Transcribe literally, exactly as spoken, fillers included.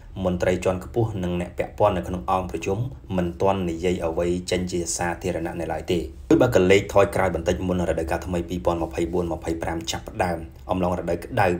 มนตรีจอนกระปุหนึ่งเนี่ยแปะป้อนในขนมอ่องประชุมมันต้นในใยเอาไว้จันจีซาเทระนาในหลายตีด้วยบางกะเล็กทอยกลายบรรทัดมุนระดับการทำไมปีปอนมาไพ่บวนมาไพ่ปรามจับดามอมลองระดับได้